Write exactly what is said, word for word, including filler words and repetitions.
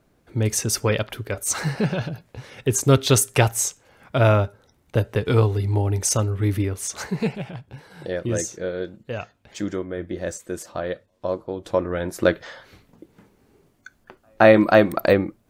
makes his way up to Guts. It's not just Guts uh, that the early morning sun reveals. Yeah, He's, like uh, yeah. Judo maybe has this high alcohol tolerance. Like I'm, I'm, I'm,